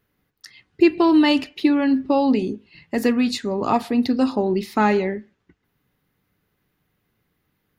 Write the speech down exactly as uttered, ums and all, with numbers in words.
People make puran poli as a ritual offering to the holy fire.